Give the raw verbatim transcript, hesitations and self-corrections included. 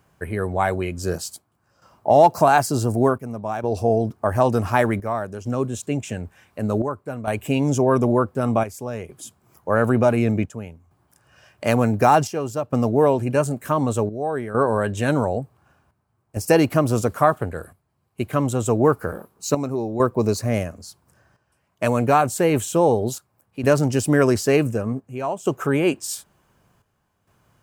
here why we exist. All classes of work in the Bible hold are held in high regard. There's no distinction in the work done by kings or the work done by slaves or everybody in between. And when God shows up in the world, he doesn't come as a warrior or a general. Instead, he comes as a carpenter. He comes as a worker, someone who will work with his hands. And when God saves souls, he doesn't just merely save them, he also creates